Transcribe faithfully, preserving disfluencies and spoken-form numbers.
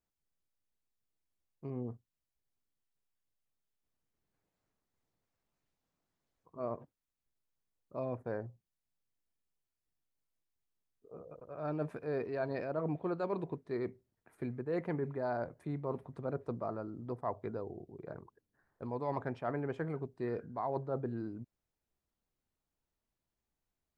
امم. اه. اه فاهم. انا في يعني رغم كل ده برضو كنت في البدايه كان بيبقى في برضو كنت برتب على الدفعه وكده، ويعني الموضوع ما كانش عامل لي مشاكل، كنت بعوض ده